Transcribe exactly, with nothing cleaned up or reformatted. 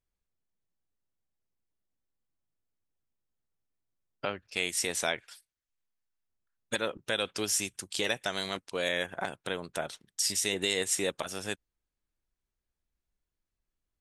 Ok, sí, exacto. Pero, pero tú, si tú quieres, también me puedes ah, preguntar. Si, se de, si de paso se...